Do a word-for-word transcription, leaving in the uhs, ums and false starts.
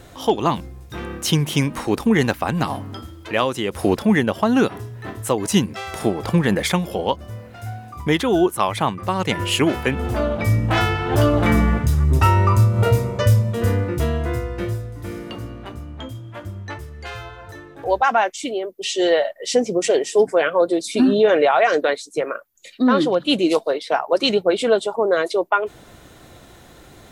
后浪，倾听普通人的烦恼，了解普通人的欢乐，走进普通人的生活。每周五早上八点十五分。我爸爸去年不是身体不是很舒服，然后就去医院疗养一段时间嘛。当时我弟弟就回去了，我弟弟回去了之后呢，就帮